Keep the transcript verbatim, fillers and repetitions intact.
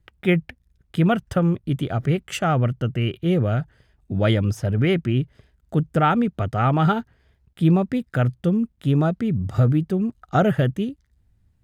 kit किमर्थम् इति अपेक्षा वर्तते एव वयं सर्वेपि कुत्रामि पतामः किमपि कर्तुं किमपि भवितुम् अर्हति